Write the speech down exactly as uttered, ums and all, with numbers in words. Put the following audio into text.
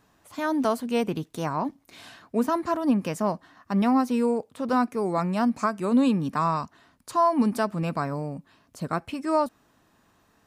사연 더 소개해드릴게요. 오삼팔오님께서 안녕하세요. 초등학교 오 학년 박연우입니다. 처음 문자 보내봐요. 제가 피규어